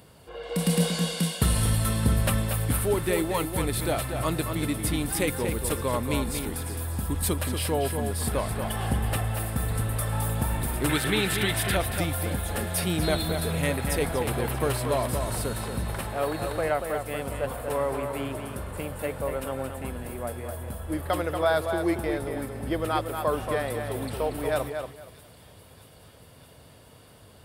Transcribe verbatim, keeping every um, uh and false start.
Before day one finished up, undefeated Team Takeover took on Mean Streets, who took control from the start. It was Mean Streets' tough defense and team effort that handed Takeover their first loss on the circuit. Uh, we just played our first game in session four. We beat Team Takeover, the number one team in the E Y B A. We've come into the last two weekends and we've given out the first game, so we thought we had a